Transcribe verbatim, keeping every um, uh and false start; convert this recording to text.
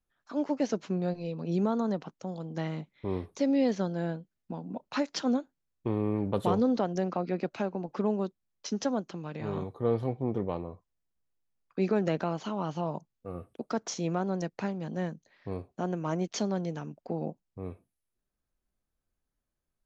한국에서 분명히 막 이만 원에 봤던 건데, 음, 테뮤에서는 막, 막 팔천 원? 음, 만 맞아. 원도 안 되는 가격에 팔고 막 그런 거 진짜 많단 말이야. 음, 그런 상품들 많아. 이걸 내가 사와서 응, 똑같이 이만 원에 팔면은 응, 나는 만 이천 원이 남고, 응.